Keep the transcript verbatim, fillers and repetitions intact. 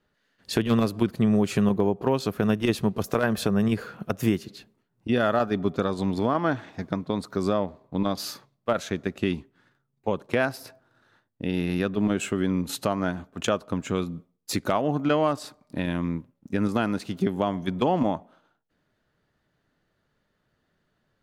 Сегодня у нас будет к нему очень много вопросов, и, надеюсь, мы постараемся на них ответить. Я радий бути разом з вами. Як Антон сказав, у нас перший такий подкаст, і я думаю, що він стане початком чогось цікавого для вас. Я не знаю, наскільки вам відомо,